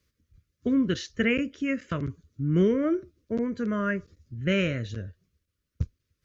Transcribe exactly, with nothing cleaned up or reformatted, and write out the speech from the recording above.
Understreekje fan moarn oant en mei wêze.